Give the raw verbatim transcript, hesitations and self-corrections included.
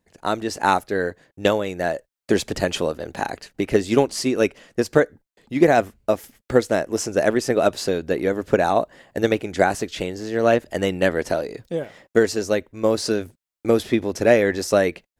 I'm just after knowing that there's potential of impact, because you don't see like this per you could have a f person that listens to every single episode that you ever put out and they're making drastic changes in your life and they never tell you. Yeah. Versus like most of most people today are just like,